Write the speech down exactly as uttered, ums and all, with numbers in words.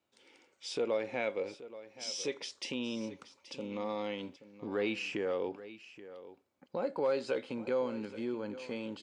So I have a sixteen to nine ratio. Likewise, I can go into view and change